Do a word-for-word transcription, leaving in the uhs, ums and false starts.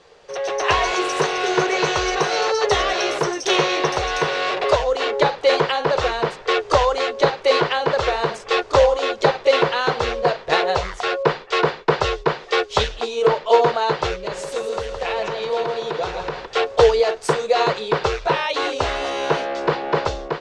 おやつがいっぱい